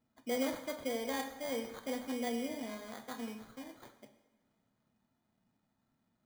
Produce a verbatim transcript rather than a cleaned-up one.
Mais là, en fait, là, après, jusqu'à la fin de l'année, à part mes frères,